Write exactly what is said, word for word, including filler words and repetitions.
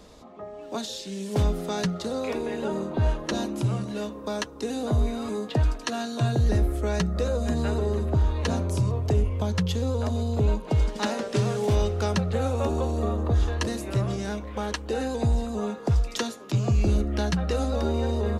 What she want for do? Lati look back do. La la left right do. Lati de pacho. I do walk and bro. Destiny and my do. Just the other do.